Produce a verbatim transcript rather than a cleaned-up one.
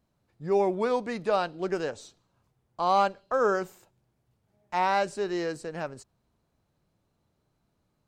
Your will be done, look at this, on earth as it is in heaven.